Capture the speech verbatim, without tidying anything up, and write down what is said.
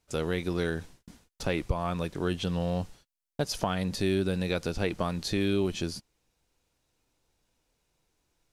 the regular Titebond, like the original. That's fine too. Then they got the Titebond two, which is